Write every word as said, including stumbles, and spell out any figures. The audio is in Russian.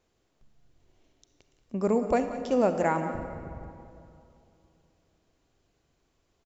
группа килограмм